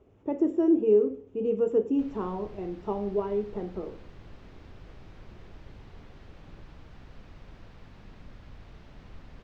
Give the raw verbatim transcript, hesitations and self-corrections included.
Paterson Hill, University Town and Tong Whye Temple.